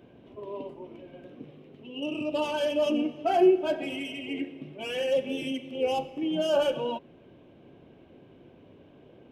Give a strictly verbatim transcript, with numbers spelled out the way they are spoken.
Pur mai non sente di, vedi che a pieno